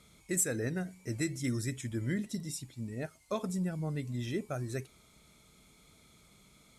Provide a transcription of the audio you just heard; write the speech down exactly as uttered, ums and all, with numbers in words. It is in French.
Esalen est dédié aux études multidisciplinaires ordinairement négligées par les académies.